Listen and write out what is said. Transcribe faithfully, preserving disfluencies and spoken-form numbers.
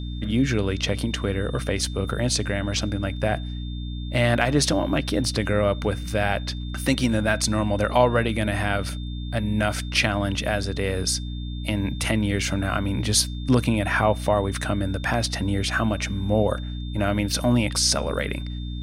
usually checking Twitter or Facebook or Instagram or something like that. And I just don't want my kids to grow up with that, thinking that that's normal. They're already going to have enough challenge as it is in ten years from now. I mean, just looking at how far we've come in the past ten years, how much more, you know, I mean, it's only accelerating.